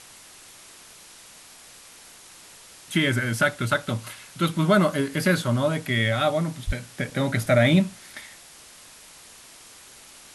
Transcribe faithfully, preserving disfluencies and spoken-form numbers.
Sí, es, exacto, exacto. Entonces, pues bueno, e- es, eso, ¿no? De que, ah, bueno, pues te- te- tengo que estar ahí.